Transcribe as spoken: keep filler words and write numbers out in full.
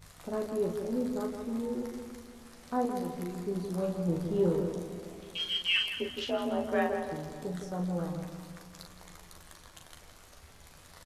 Can I be of any help to you? I will be whose way will heal. To show my gratitude in some way.